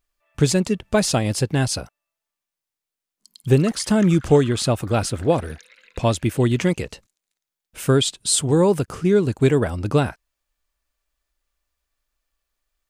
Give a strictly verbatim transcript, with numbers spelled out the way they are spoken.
Presented by Science at NASA. The next time you pour yourself a glass of water, pause before you drink it. First, swirl the clear liquid around the glass.